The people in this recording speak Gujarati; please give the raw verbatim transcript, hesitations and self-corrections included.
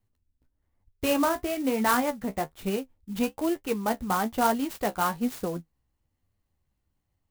તેમાં તે નિર્ણાયક ઘટક છે જે કુલ કિંમતમાં ચાલીસ ટકા હિસ્સો